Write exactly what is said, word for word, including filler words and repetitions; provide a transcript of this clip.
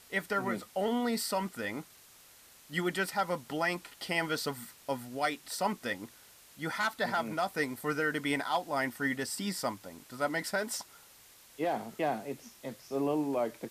if there was mm-hmm. only something, you would just have a blank canvas of, of white something. You have to have mm-hmm. nothing for there to be an outline for you to see something. Does that make sense? Yeah, yeah. It's it's a little like the